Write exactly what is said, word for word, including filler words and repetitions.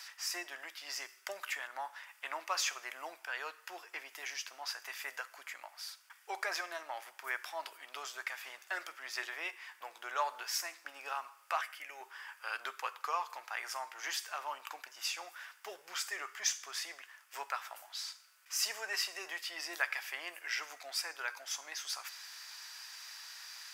c'est de l'utiliser ponctuellement et non pas sur des longues périodes pour éviter justement cet effet d'accoutumance. Occasionnellement, vous pouvez prendre une dose de caféine un peu plus élevée, donc de l'ordre de cinq milligrammes par kilo de poids de corps, comme par exemple juste avant une compétition, pour booster le plus possible vos performances. Si vous décidez d'utiliser la caféine, je vous conseille de la consommer sous sa